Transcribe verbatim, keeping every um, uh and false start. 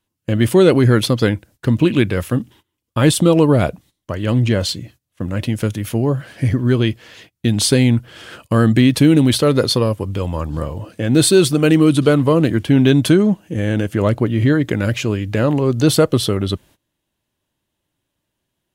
And before that, we heard something completely different. I Smell a Rat by Young Jesse from nineteen fifty-four, a really insane R and B tune. And we started that set off with Bill Monroe. And this is The Many Moods of Ben Vaughn that you're tuned into. And if you like what you hear, you can actually download this episode as a